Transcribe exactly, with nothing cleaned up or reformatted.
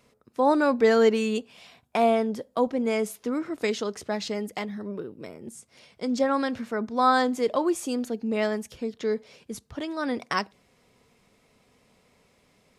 vulnerability and openness through her facial expressions and her movements. In Gentlemen Prefer Blondes, it always seems like Marilyn's character is putting on an act